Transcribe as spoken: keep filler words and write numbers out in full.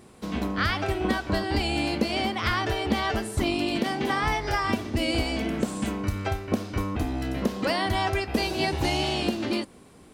I cannot believe it, I've never seen a night like this. When everything you think is